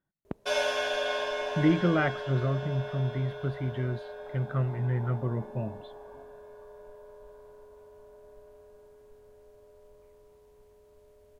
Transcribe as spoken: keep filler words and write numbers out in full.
Legal acts resulting from these procedures can come in a number of forms.